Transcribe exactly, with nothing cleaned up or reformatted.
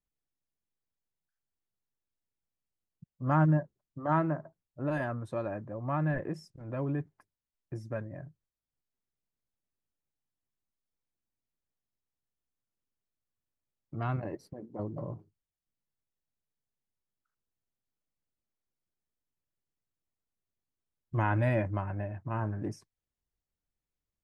معنى معنى لا يا عم، سؤال عادي. ومعنى اسم دولة اسبانيا. معنى اسم الدولة اه. معناه معناه معنى الاسم.